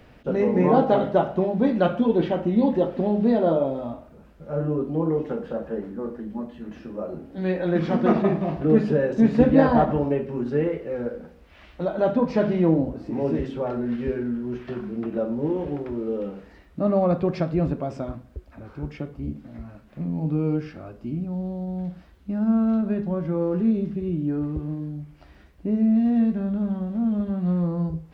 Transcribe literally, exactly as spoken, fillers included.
Mais, mais là, tu as retombé de la tour de Châtillon, tu es retombé à la... À l'autre, non, l'autre, ça s'appelle, l'autre, il monte sur le cheval. Mais les Châtillon... L'autre, c'est bien pas pour m'épouser. Euh... La, la tour de Châtillon, c'est... Mon soit le lieu où je t'ai donné l'amour ou... Euh... Non, non, la tour de Châtillon, c'est pas ça. La tour de Châtillon, la tour de Châtillon, il y avait trois jolies filles. Et...